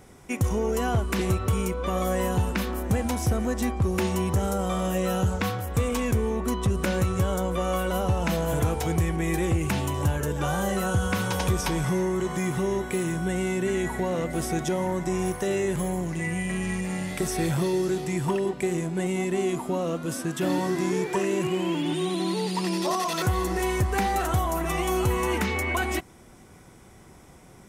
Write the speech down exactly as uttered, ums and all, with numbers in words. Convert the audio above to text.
खोया ते की पाया मैनू समझ कोई ना आया, ये रोग जुदाइयां वाला रब ने मेरे ही लड़ लाया। किसे होर दी हो के मेरे ख्वाब सजाउंदी ते होनी, किसे होर दी हो के मेरे ख्वाब सजाउंदी ते होनी।